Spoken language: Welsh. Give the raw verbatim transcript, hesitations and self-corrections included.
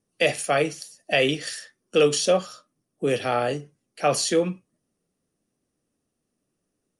effaith, eich, glywsoch, hwyrhau, calsiwm.